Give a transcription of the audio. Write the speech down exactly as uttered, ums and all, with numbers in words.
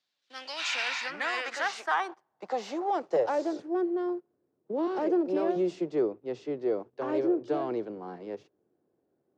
Then go church. Don't no, because you, signed. Because you want this. I don't want now. Why? I don't care. No, yes, you do. Yes, you do. Don't I even don't, don't even lie. Yes.